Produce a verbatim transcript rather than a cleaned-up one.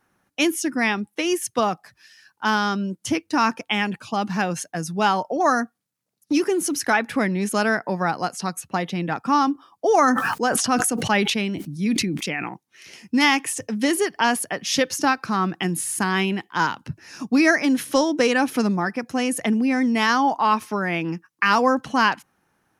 Instagram, Facebook, um, TikTok, and Clubhouse as well. Or you can subscribe to our newsletter over at lets talk supply chain dot com or Let's Talk Supply Chain YouTube channel. Next, visit us at ships dot com and sign up. We are in full beta for the marketplace, and we are now offering our platform